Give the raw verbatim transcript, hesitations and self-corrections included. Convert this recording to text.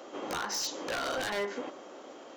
past uh, I've